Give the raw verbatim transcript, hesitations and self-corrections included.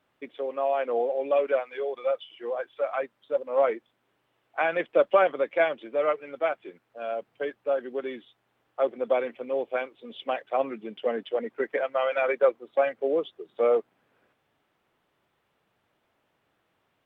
eight or nine or, or low down the order, that's for sure, eight, eight, seven or eight. And if they're playing for the counties, they're opening the batting. Uh, Pete, David Willey's opened the batting for Northampton, smacked hundreds in twenty twenty cricket, and Moeen Ali does the same for Worcester. So